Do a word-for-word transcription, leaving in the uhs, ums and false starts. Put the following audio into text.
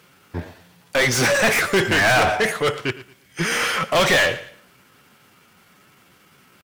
Exactly. Yeah. Exactly. Okay.